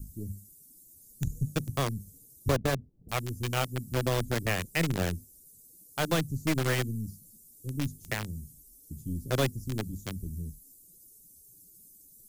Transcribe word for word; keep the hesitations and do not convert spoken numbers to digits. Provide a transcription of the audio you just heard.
um, but that's obviously not what Bill Belichick had. Anyway, I'd like to see the Ravens at least challenge the Chiefs. I'd like to see there be something here.